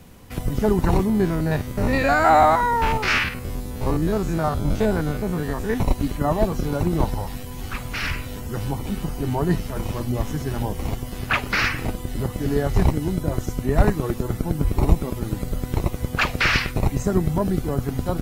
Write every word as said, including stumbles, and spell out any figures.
Vi saluta con un melone. Olvidaros de la cuchara en la taza de café y clavaros en el ojo. Los mosquitos te molestan cuando haces el amor. Los que le haces preguntas de algo y te respondes con otra pregunta. Pisar un vómito al sentarte